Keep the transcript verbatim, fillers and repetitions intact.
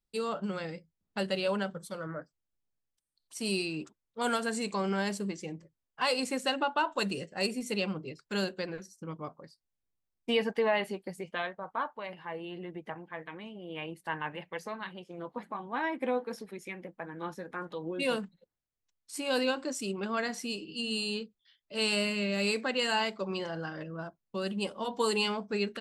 Digo nueve. Faltaría una persona más. Sí, o no sé si con nueve es suficiente. Ah, y si está el papá, pues diez. Ahí sí seríamos diez, pero depende si está el papá, pues. Sí, eso te iba a decir que si estaba el papá, pues ahí lo invitamos a él también y ahí están las diez personas. Y si no, pues con nueve creo que es suficiente para no hacer tanto bulto. Digo, sí, yo digo que sí, mejor así. Y eh, ahí hay variedad de comida, la verdad. Podría, o podríamos pedir